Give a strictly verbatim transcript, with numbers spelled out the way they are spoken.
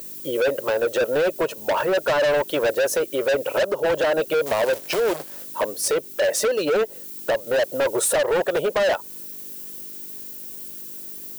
Event manager ने कुछ बाह्य कारणों की वजह से इवेंट रद्द हो जाने के बावजूद हमसे पैसे लिए, तब मैं अपना गुस्सा रोक नहीं पाया।